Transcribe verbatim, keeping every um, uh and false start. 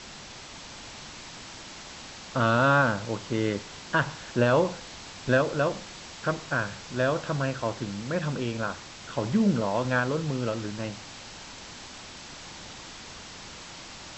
อ่าโอเคอ่ะแล้วแล้วแล้วทำอ่าแล้วทำไมเขาถึงไม่ทำเองล่ะเขายุ่งเหรองานล้นมือเหรอหรือไง